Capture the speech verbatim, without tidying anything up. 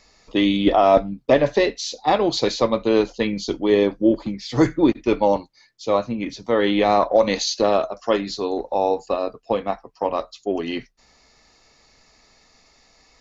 the um, benefits and also some of the things that we're walking through with them on. So I think it's a very uh, honest uh, appraisal of uh, the PointMapper product for you.